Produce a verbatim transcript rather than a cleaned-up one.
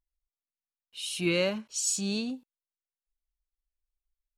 学习